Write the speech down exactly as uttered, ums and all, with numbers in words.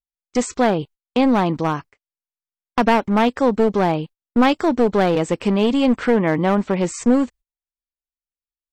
Display. Inline block. About Michael Bublé. Michael Bublé is a Canadian crooner known for his smooth,